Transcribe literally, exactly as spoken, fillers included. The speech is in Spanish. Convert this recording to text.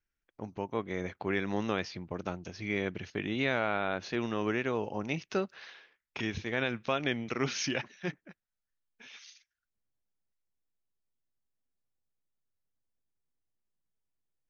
un poco que descubrir el mundo es importante. Así que preferiría ser un obrero honesto que se gana el pan en Rusia.